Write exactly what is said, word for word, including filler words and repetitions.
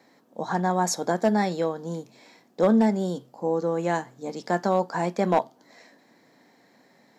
お花は育たないように、どんなに行動ややり方を変えても、